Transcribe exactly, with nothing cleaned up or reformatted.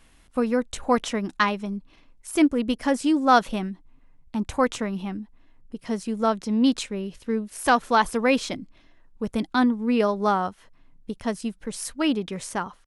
For you're torturing Ivan simply because you love him, and torturing him because you love Dmitri through self-laceration with an unreal love, because you've persuaded yourself